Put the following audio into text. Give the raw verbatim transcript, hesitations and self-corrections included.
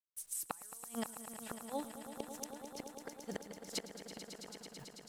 spiraling out of control.